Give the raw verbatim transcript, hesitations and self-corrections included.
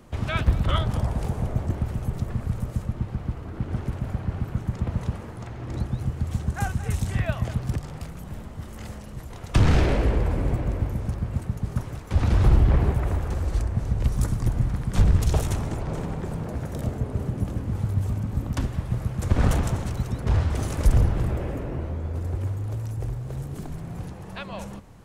Ammo!